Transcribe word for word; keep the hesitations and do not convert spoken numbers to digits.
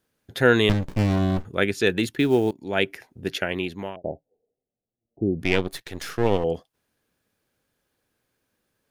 turn into like I said, these people like the Chinese model to be able to control